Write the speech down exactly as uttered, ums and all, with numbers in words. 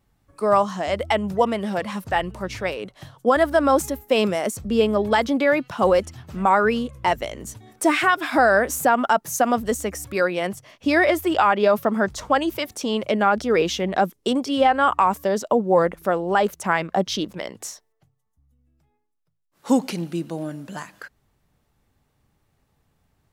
girlhood and womanhood have been portrayed, one of the most famous being legendary poet Mari Evans. To have her sum up some of this experience, here is the audio from her twenty fifteen inauguration of Indiana Authors Award for Lifetime Achievement. Who can be born black?